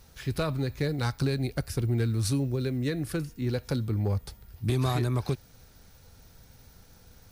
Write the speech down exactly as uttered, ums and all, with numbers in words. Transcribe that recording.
خطابنا كان عقلاني أكثر من اللزوم ولم ينفذ إلى قلب المواطن. بمعنى ما كنت